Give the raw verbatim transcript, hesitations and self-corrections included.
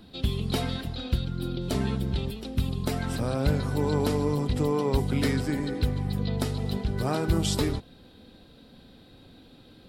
Θα έχω το κλειδί πάνω στη